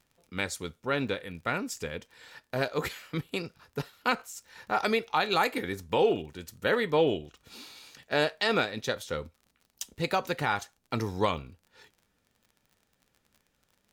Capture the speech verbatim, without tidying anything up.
mess with Brenda in Banstead. Uh, okay, I mean, that's, I mean, I like it. It's bold. It's very bold. Uh, Emma in Chepstow. Pick up the cat and run.